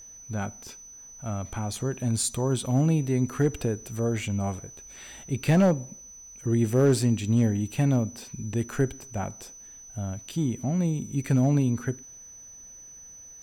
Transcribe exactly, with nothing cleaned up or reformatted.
that uh, password and stores only the encrypted version of it. It cannot reverse engineer. You cannot decrypt that uh, key. Only you can only encrypt.